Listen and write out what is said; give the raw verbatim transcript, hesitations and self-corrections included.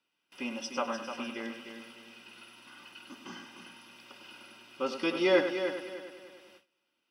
being a stubborn feeder. It was a good year.